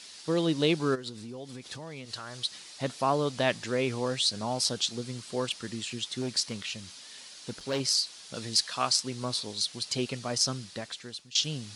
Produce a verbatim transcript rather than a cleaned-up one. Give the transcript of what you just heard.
Burly laborers of the old Victorian times had followed that dray horse and all such living force producers to extinction. The place of his costly muscles was taken by some dexterous machine.